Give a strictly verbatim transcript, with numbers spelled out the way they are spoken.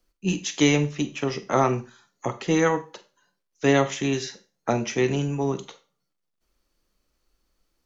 Each game features an arcade, versus, and training mode.